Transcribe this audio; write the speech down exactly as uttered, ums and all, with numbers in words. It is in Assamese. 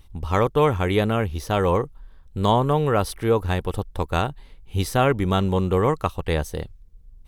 ভাৰতৰ হাৰিয়ানাৰ হিছাৰৰ ন নং ৰাষ্ট্ৰীয় ঘাইপথত থকা হিছাৰ বিমানবন্দৰৰ কাষতে আছে।